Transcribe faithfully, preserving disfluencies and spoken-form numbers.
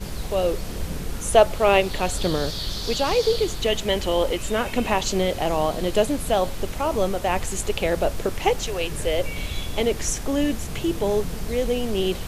quote, subprime customer, which I think is judgmental. It's not compassionate at all, and it doesn't solve the problem of access to care, but perpetuates it and excludes people who really need